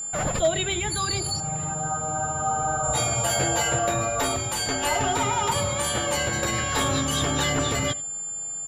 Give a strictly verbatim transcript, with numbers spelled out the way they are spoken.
Sorry भैया sorry.